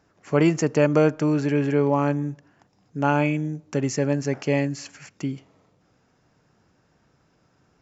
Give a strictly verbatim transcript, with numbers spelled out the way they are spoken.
fourteen September two zero zero one nine thirty seven seconds fifty